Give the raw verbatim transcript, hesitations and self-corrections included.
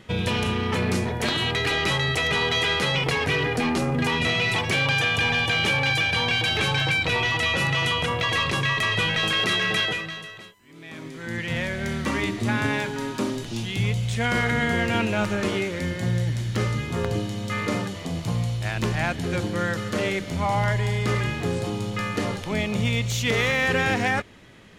Remembered every time she'd turn another year, and at the birthday parties when he'd shed a happy